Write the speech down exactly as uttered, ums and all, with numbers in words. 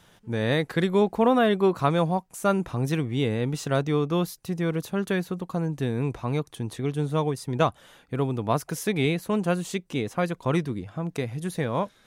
네, 그리고 코로나십구 감염 확산 방지를 위해 엠비씨 라디오도 스튜디오를 철저히 소독하는 등 방역 준칙을 준수하고 있습니다. 여러분도 마스크 쓰기, 손 자주 씻기, 사회적 거리 두기 함께 해주세요.